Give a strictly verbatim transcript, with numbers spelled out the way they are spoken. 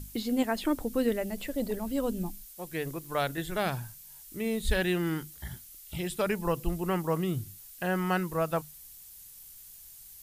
génération à propos de la nature et de l'environnement. Okay, good practice lah. Mi serim history bro tumpunan bro mi. Eman brother